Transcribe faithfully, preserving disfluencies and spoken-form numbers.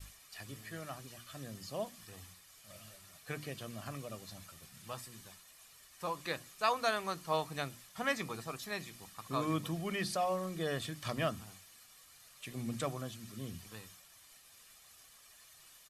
자기 표현을 하기 시작하면서 네. 어, 그렇게 저는 하는 거라고 생각하거든요. 맞습니다. 더 이렇게 싸운다는 건 더 그냥 편해진 거죠. 서로 친해지고 가까워지고. 그 두 분이 싸우는 게 싫다면 네. 지금 문자 보내신 분이 네.